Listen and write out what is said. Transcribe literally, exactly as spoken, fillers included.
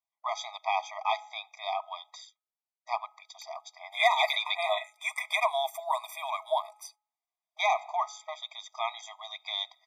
wrestling the passer, I think that would that would be just outstanding. Yeah, you could even go. You could get them all four on the field at once. Yeah, of course, especially because Clowney's a really good